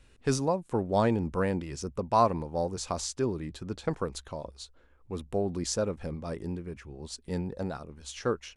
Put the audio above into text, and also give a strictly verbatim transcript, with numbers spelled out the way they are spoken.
His love for wine and brandy is at the bottom of all this hostility to the temperance cause, was boldly said of him by individuals in and out of his church.